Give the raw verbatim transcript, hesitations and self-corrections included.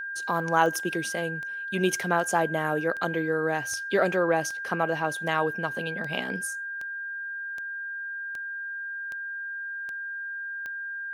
on loudspeaker saying, "You need to come outside now. You're under your arrest. You're under arrest. Come out of the house now with nothing in your hands."